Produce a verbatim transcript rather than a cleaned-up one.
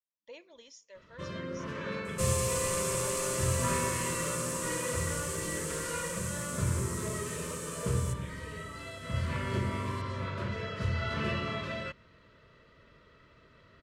They released their first